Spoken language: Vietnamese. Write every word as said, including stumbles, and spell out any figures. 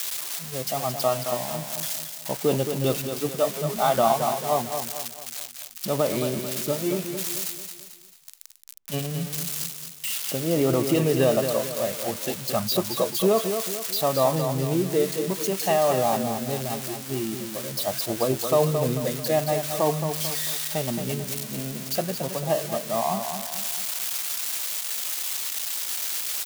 người ta hoàn toàn có có quyền được được được rung động với một ai đó, đúng không? Do vậy tôi nghĩ ừ. tôi nghĩ điều đầu tiên bây giờ là cậu phải ổn định cảm xúc của cậu trước, sau đó mình mới nghĩ đến cái bước tiếp theo là mình nên làm cái gì, có nên trả thù hay không, mình đánh ghen hay không, hay là mình nên cắt đứt mối quan hệ vậy đó.